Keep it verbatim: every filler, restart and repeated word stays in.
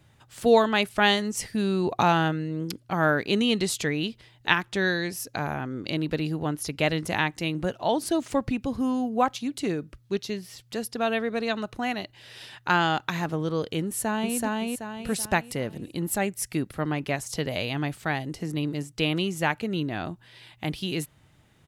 For my friends who um, are in the industry, actors, um, anybody who wants to get into acting, but also for people who watch YouTube, which is just about everybody on the planet. Uh, I have a little inside, inside, inside perspective, inside. an inside scoop from my guest today and my friend. His name is Danny Zaccanino, and he is